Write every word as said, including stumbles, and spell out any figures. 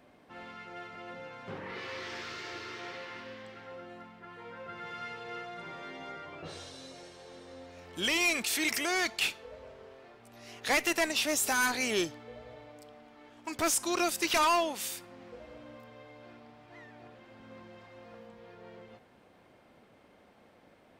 Link, viel Glück! Rette deine Schwester Ariel! Und pass gut auf dich auf!